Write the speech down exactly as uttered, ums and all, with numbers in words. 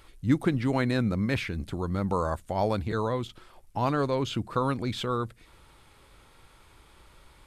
You can join in the mission to remember our fallen heroes, honor those who currently serve,